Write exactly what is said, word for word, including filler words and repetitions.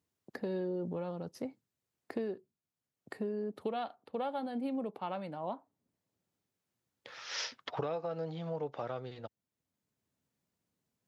그 뭐라 그러지? 그 그 돌아 돌아가는 힘으로 바람이 나와? 돌아가는 힘으로 바람이 나